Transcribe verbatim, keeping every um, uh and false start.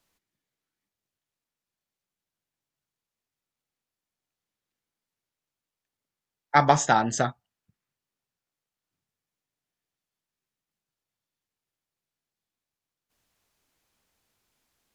Abbastanza.